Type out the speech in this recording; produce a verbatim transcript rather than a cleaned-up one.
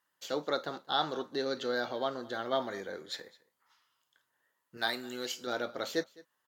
સૌપ્રથમ આ મૃતદેહો જોયા હોવાનું જાણવા મળી રહ્યું છે. નાઇન ન્યૂઝ દ્વારા પ્રસિદ્ધ